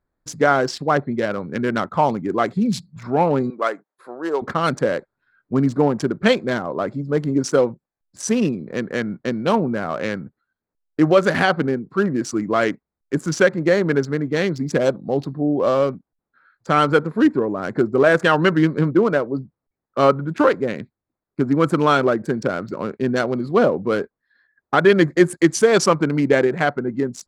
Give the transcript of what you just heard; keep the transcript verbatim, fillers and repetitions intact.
This guy's swiping at him and they're not calling it. Like he's drawing like for real contact when he's going to the paint now. Like he's making himself seen and and and known now. And it wasn't happening previously. Like it's the second game in as many games he's had multiple uh, times at the free throw line. Because the last game I remember him, him doing that was uh, the Detroit game because he went to the line like ten times in that one as well. But I didn't. It's it says something to me that it happened against